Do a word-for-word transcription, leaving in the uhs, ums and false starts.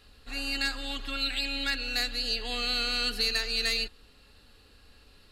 الذين أوتوا العلم الذي أنزل إليك